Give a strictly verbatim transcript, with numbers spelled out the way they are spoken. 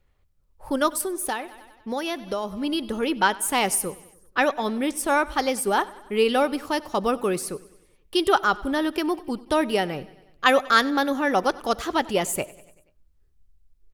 শুনকচোন ছাৰ, মই ইয়াত দহ মিনিট ধৰি বাট চাই আছো আৰু অমৃতসৰৰ ফালে যোৱা ৰে'লৰ বিষয়ে খবৰ কৰিছো, কিন্তু আপোনালোকে মোক উত্তৰ দিয়া নাই আৰু আন মানুহৰ লগত কথা পাতি আছে।